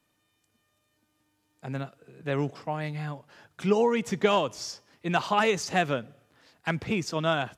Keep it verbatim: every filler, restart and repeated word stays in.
And then they're all crying out, "Glory to God in the highest heaven and peace on earth